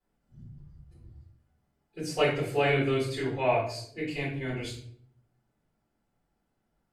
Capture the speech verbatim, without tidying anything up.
It's like the flight of those two hawks. It can't be understood.